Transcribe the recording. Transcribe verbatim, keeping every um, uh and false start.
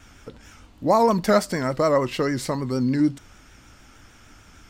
While I'm testing, I thought I would show you some of the new